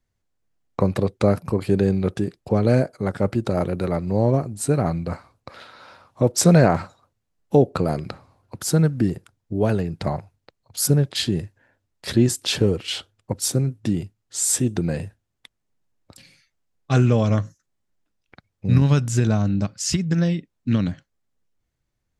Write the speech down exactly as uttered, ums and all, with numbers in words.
Contrattacco chiedendoti qual è la capitale della Nuova Zelanda. Opzione A, Auckland. Opzione B, Wellington. Opzione C, Christchurch. Opzione D, Sydney. Allora, Mm. Nuova Zelanda. Sydney non è.